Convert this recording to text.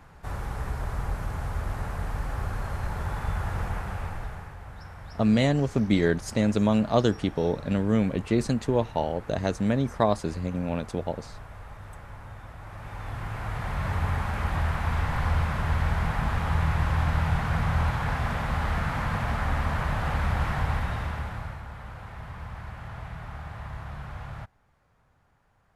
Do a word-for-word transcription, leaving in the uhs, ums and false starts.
A man with a beard stands among other people in a room adjacent to a hall that has many crosses hanging on its walls.